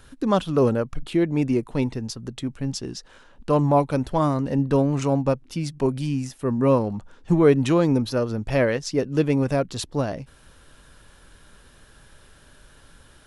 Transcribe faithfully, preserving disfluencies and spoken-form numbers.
de Matalona procured me the acquaintance of the two princes, Don Marc-Antoine and Don Jean-Baptiste Borghese from Rome, who were enjoying themselves in Paris, yet living without display.